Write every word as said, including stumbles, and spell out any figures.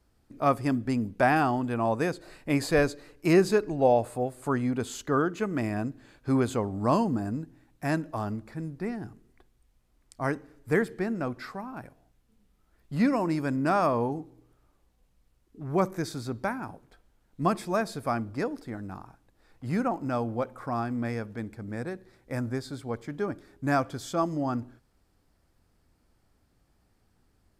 of him being bound and all this. And he says, is it lawful for you to scourge a man who is a Roman and uncondemned? All right, there's been no trial. You don't even know what this is about, much less if I'm guilty or not. You don't know what crime may have been committed, and this is what you're doing. Now, to someone